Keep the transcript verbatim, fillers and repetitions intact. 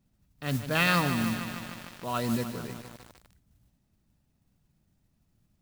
and bound by iniquity.